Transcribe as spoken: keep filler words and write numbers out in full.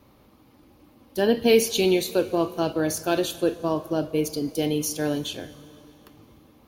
Dunipace Juniors Football Club are a Scottish football club based in Denny, Stirlingshire.